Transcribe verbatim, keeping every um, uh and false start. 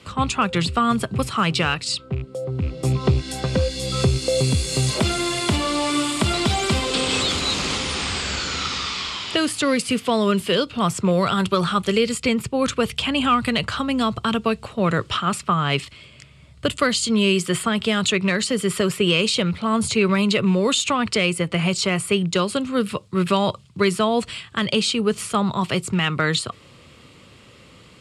contractors' vans was hijacked. Those stories to follow in full, plus more, and we'll have the latest in sport with Kenny Harkin coming up at about quarter past five. But first in news, the Psychiatric Nurses Association plans to arrange more strike days if the H S C doesn't rev- revol- resolve an issue with some of its members.